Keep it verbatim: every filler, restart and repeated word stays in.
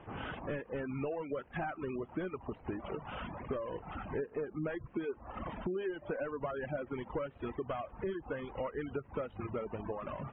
and, and knowing what's happening within the procedure. So it, it makes it clear to everybody that has any questions about anything or any discussions that have been going on.